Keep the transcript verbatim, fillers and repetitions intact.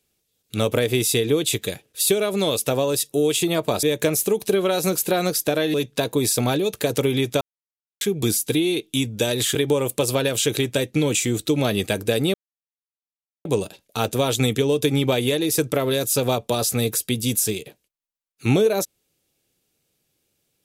Но профессия летчика все равно оставалась очень опасной. Конструкторы в разных странах старались делать такой самолет, который летал быстрее и дальше. Приборов, позволявших летать ночью в тумане, тогда не было. Отважные пилоты не боялись отправляться в опасные экспедиции. Мы рас...